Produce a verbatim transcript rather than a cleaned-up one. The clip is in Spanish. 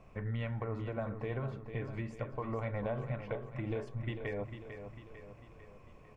De miembros delanteros, es vista por lo general en reptiles bípedos.